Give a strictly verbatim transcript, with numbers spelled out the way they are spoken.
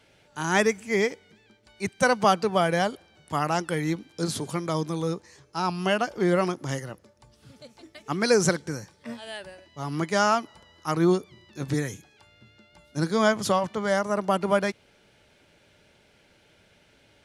ആര്യക്ക് ഇത്ര പാട്ട് പാടിയാൽ പാടാൻ കഴിയും, ഒരു സുഖം ഉണ്ടാവും എന്നുള്ളത് ആ അമ്മയുടെ വിവരമാണ് ഭയങ്കരം. അമ്മയല്ലേ ഇത് സെലക്ട് ചെയ്തത്. അപ്പം അമ്മയ്ക്ക് ആ അറിവ് ലഭ്യരായി. നിനക്ക് സോഫ്റ്റ് വേറെ തരം പാട്ട് പാടിയാൽ